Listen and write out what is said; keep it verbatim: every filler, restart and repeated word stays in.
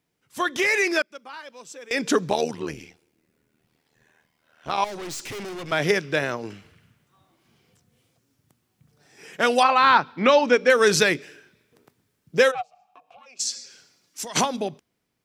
Forgetting that the Bible said, enter boldly. I always came in with my head down. And while I know that there is a, there is a place for humble